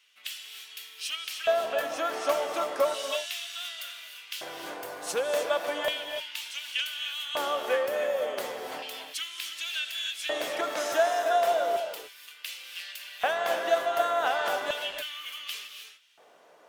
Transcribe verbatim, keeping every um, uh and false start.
Je pleure et je chante comme c'est ma prière de garder toute la musique que j'aime. Elle vient de là, elle vient de nous.